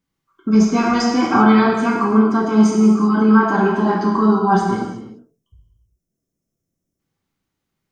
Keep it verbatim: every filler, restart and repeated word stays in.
Besteak beste, aurrerantzean Komunitatea izeneko orri bat argitaratuko dugu astero.